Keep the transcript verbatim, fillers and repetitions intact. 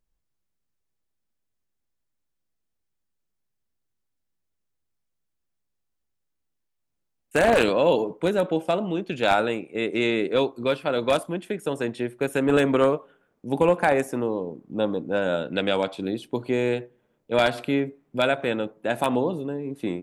Sério? Oh, pois é, o povo fala muito de Alien. E, e eu gosto de falar, eu gosto muito de ficção científica. Você me lembrou. Vou colocar esse no, na, na, na minha watchlist, porque eu acho que vale a pena. É famoso, né? Enfim.